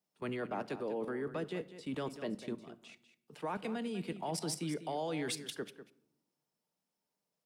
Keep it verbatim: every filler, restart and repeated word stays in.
when you're about to go over your budget so you don't spend too much. With Rocket Money, you can also see all your subscriptions.